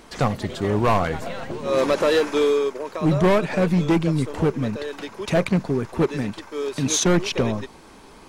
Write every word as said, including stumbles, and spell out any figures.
started to arrive. We brought heavy digging equipment, technical equipment, and search dog.